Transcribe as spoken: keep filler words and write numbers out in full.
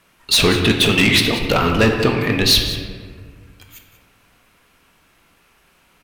sollte zunächst unter Anleitung eines